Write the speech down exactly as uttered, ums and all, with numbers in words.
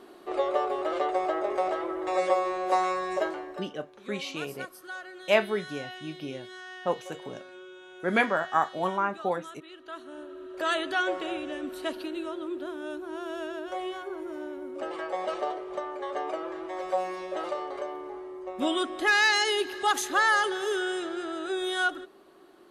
We appreciate it. Every gift you give helps equip. Remember, our online course is Bulut tek başalı